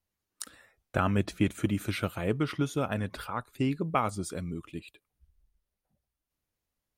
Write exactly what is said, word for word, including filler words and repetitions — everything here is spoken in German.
Damit wird für die Fischereibeschlüsse eine tragfähige Basis ermöglicht.